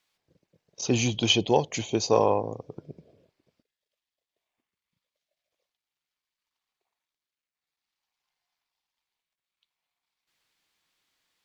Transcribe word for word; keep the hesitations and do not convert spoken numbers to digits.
C'est juste de chez toi, tu fais ça.